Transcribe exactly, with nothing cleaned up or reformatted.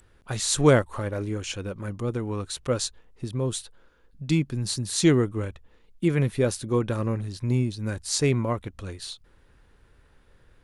"I swear," cried Alyosha, "that my brother will express his most deep and sincere regret, even if he has to go down on his knees in that same marketplace."